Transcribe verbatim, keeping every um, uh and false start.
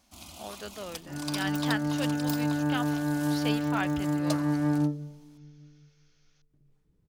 Orada da öyle. Yani kendi çocuğumu büyütürken şeyi fark ediyorum.